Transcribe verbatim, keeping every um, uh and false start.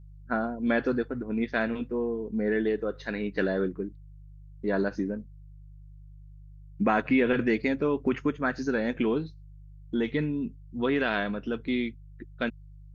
हाँ, मैं तो देखो धोनी फैन हूँ, तो मेरे लिए तो अच्छा नहीं चला है बिल्कुल ये वाला सीजन। बाकी अगर देखें तो कुछ कुछ मैचेस रहे हैं क्लोज, लेकिन वही रहा है मतलब कि